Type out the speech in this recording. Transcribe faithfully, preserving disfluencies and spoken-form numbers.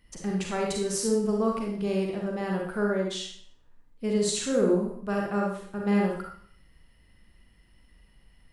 and try to assume the look and gait of a man of courage. It is true, but of a man of